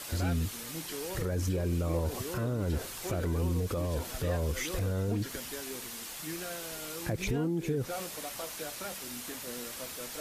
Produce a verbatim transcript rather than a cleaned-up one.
از این رضی الله عنه فرمان نگاه داشتند، اکنون که